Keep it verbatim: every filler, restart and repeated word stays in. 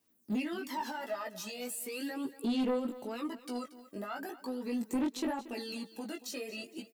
विरोधः राज्ये सेलम, ईरोड, कोयंबत्तूर, नागरकोविल, तिरुचिरापल्ली, पुदुचेरी